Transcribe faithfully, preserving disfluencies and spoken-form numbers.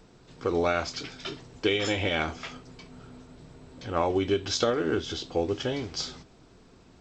for the last day and a half, and all we did to start it is just pull the chains.